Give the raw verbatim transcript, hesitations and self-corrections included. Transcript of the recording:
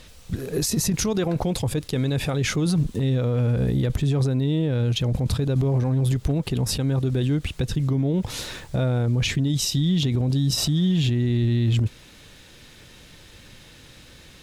C'est, c'est toujours des rencontres en fait qui amènent à faire les choses. Et euh, il y a plusieurs années, euh, j'ai rencontré d'abord Jean-Léonce Dupont, qui est l'ancien maire de Bayeux, puis Patrick Gaumont. Euh, moi, je suis né ici, j'ai grandi ici, j'ai, je me